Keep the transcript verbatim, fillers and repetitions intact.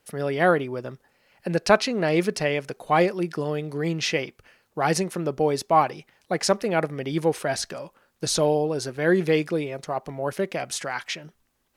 familiarity with him, and the touching naivete of the quietly glowing green shape rising from the boy's body, like something out of medieval fresco, the soul is a very vaguely anthropomorphic abstraction.